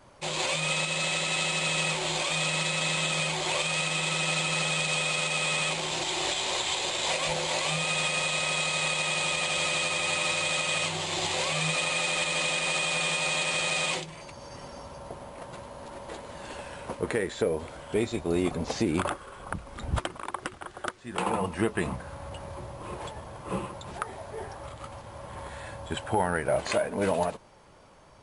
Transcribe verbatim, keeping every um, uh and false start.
Okay, so basically you can see see the oil dripping, just pouring right outside, and we don't want